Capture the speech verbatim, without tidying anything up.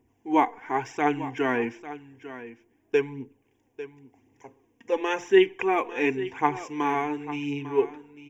Wak Hassan Drive, Tem- Tem- Temasek Club and Tasmania Road.